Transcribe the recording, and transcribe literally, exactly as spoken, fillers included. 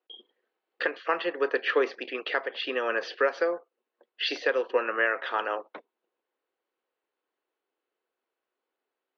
Confronted with a choice between cappuccino and espresso, she settled for an Americano.